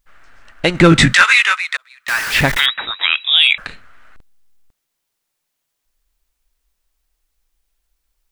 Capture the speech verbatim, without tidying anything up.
and go to w w w dot checksport dot org.